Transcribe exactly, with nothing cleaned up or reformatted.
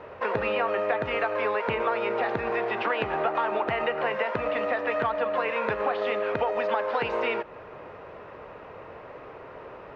I'm infected, I feel it in my intestines, it's a dream, but I won't end a clandestine contestant contemplating the question, what was my place in?